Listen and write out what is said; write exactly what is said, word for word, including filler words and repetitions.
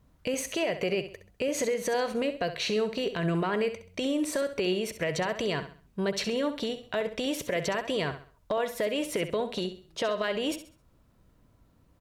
इसके अतिरिक्त इस रिजर्व में पक्षियों की अनुमानित तीन सौ तेईस प्रजातियां, मछलियों की अड़तीस प्रजातियां और सरीसृपों की चौवालीस